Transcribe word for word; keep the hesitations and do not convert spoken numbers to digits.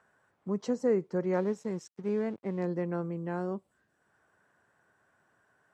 Muchas editoriales se inscriben en el denominado